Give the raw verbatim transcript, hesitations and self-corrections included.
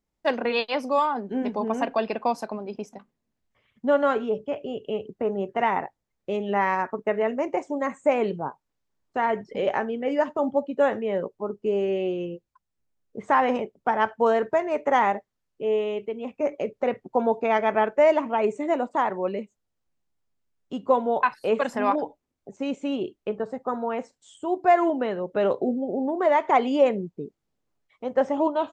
El riesgo de puede pasar Ujú. cualquier cosa, como dijiste. No, no, y es que y, eh, penetrar en la, porque realmente es una selva. O sea, Sí. eh, a mí me dio hasta un poquito de miedo, porque ¿sabes? Eh, Para poder penetrar, eh, tenías que eh, tre- como que agarrarte de las raíces de los árboles y como Ah, súper es salvaje. muy, sí, sí, entonces como es súper húmedo, pero un- una humedad caliente, entonces uno